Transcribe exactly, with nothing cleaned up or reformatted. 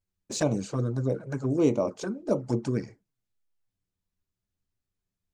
像你说的那个那个味道真的不对。